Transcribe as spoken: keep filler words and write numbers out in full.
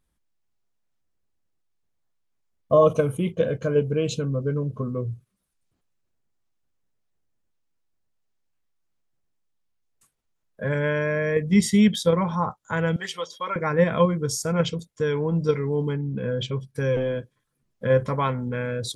اه كان في كاليبريشن ما بينهم كلهم. آه دي سي بصراحة أنا مش بتفرج عليها قوي، بس أنا شفت وندر وومن، آه شفت آه آه طبعا